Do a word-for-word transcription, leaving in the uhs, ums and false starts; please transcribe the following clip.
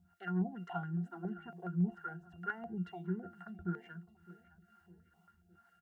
In Roman times, the worship of Mithra spread into Europe from Persia.